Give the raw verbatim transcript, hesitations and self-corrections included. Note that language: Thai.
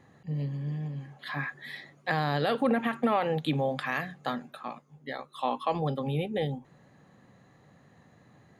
อืม ค่ะ เอ่อ แล้วคุณน่ะพักนอนกี่โมงคะ? ตอนขอ เดี๋ยวขอข้อมูลตรงนี้นิดหนึ่ง